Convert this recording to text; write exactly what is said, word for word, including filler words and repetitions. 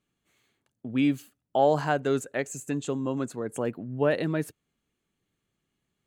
We've all had those existential moments where it's like, "What am I s"